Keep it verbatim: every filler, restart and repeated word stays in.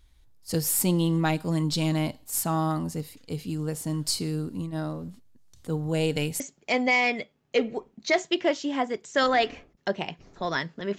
So singing Michael and Janet songs, if if you listen to, you know, the way they... And then it just because she has it... So like, okay, hold on. Let me